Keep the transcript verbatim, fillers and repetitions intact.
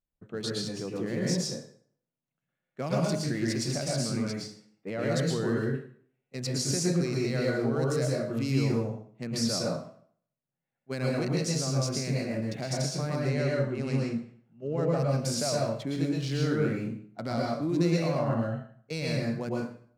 The person is guilty or innocent. God decrees his testimonies, they are his word, and specifically they are the words that reveal himself. When a witness is on the stand and they're testifying, they are revealing more about themselves to the jury about who they are and what